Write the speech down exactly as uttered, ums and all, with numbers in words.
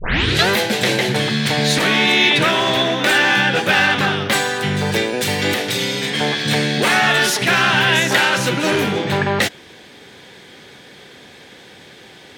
Sweet home Alabama, where the skies are so blue.